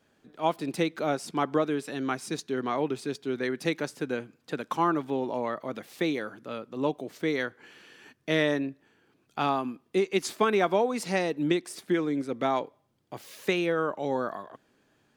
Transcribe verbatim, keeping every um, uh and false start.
often take us, my brothers and my sister, my older sister, they would take us to the to the carnival or or the fair, the, the local fair. And um, it, it's funny, I've always had mixed feelings about a fair or, or